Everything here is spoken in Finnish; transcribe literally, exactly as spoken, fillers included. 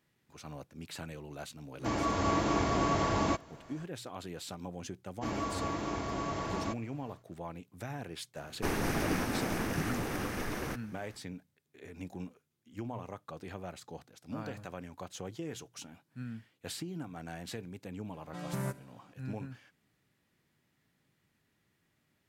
kun sanoo, että miksi hän ei ollut läsnä mun elämässä. Mutta yhdessä asiassa mä voin syyttää vain itseäni. Jos mun jumalakuvaani vääristää se, mm. mä etsin niin kuin Jumalan rakkautta ihan väärästä kohteesta. Mun Aivan. tehtäväni on katsoa Jeesukseen. Mm. Ja siinä mä näen sen, miten Jumala rakastaa minua. Et mun